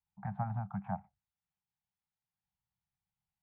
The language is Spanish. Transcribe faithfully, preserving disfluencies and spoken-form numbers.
¿Qué sueles escuchar?